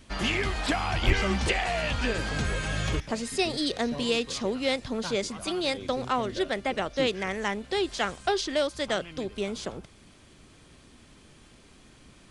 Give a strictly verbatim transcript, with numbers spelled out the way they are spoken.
Utah, you're dead! 他是现役 N B A 球员，同时也是今年冬奥日本代表队男篮队长，二十六岁的渡边雄太。